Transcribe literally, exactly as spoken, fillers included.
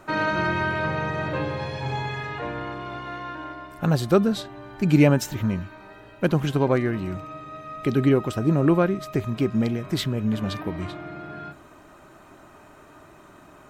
Αναζητώντας την κυρία Μετστριχνίνη, με τον Χρήστο Παπαγεωργίου και τον κύριο Κωνσταντίνο Λούβαρη στη τεχνική επιμέλεια της σημερινής μας εκπομπής.